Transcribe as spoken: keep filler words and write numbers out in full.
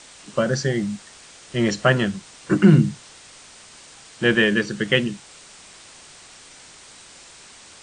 parece en, en España, ¿no? Desde, desde pequeño.